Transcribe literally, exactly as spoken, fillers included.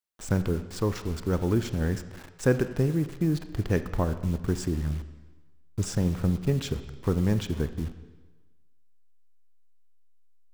Center Socialist Revolutionaries said that they refused to take part in the Presidium. The same from kinship for the Mensheviki.